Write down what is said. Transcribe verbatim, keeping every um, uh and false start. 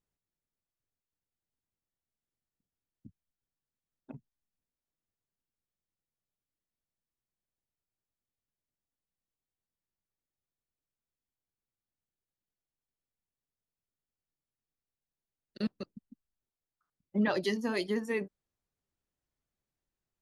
No, yo soy, yo soy